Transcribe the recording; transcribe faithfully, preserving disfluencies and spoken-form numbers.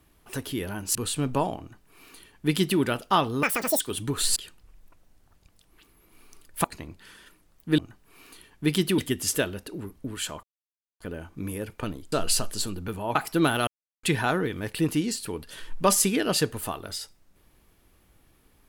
attackera en buss med barn, vilket gjorde att alla San Franciscos busk fuckning vilket gjorde istället orsakade mer panik. Där sattes under bevakning. Faktum är att Dirty Harry med Clint Eastwood baserar sig på fallet.